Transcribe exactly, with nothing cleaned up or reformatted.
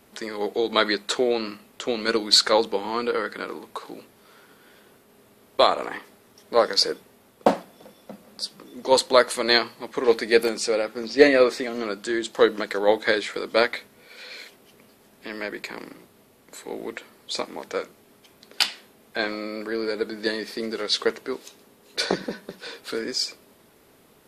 thing, or, or maybe a torn torn metal with skulls behind it. I reckon that'll look cool. But I don't know. Like I said, it's gloss black for now. I'll put it all together and see what happens. The only other thing I'm going to do is probably make a roll cage for the back, and maybe come forward, something like that. And really that'll be the only thing that I scratch built for this.